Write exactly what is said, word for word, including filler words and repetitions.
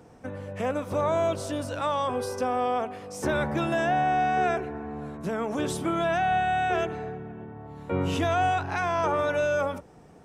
And the vultures all start circling, then whispering, you're out of